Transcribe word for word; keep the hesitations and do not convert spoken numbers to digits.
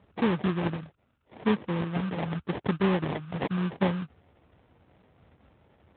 too, he waited, truthfully wondering at the stability of this new thing.